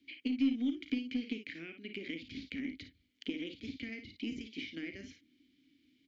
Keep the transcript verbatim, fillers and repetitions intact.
In den Mundwinkel gegrabene Gerechtigkeit. Gerechtigkeit, die sich die Schneiders